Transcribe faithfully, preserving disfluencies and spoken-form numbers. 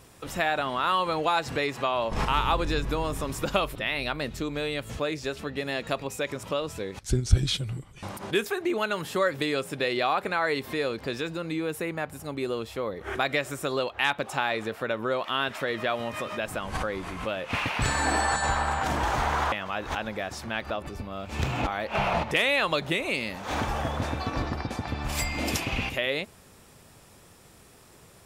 Hat on. I don't even watch baseball. I, I was just doing some stuff. Dang, I'm in two millionth place just for getting a couple seconds closer. Sensational. This would be one of them short videos today, y'all. I can already feel it because just doing the U S A map, it's gonna be a little short. But I guess it's a little appetizer for the real entree if y'all want something. That sounds crazy, but damn, I, I done got smacked off this mug. All right, damn again. Okay.